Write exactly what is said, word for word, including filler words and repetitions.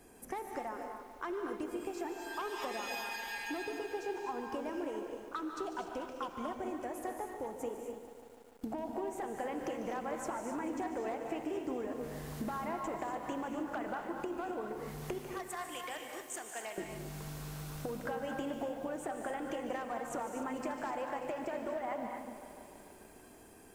Subscribe करा आणि notification on करा। नोटिफिकेशन ऑन केल्यामुळे आमचे अपडेट आपल्यापर्यंत सतत पोहोचेल। गोकुळ संकलन केंद्रावर स्वाभिमानीच्या डोळ्यात फेकली धूळ। बारा छोटा हत्तीमधून कडबाकुट्टी भरून तीन हजार लिटर दूध संकलन। उदगाव येथील गोकुळ संकलन केंद्रावर स्वाभिमानीच्या कार्यकर्त्यांच्या डोळ्यात